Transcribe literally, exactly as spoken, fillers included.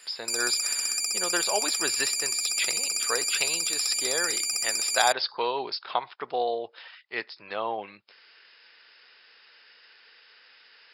And there's, you know, there's always resistance to change, right? Change is scary, and the status quo is comfortable, it's known.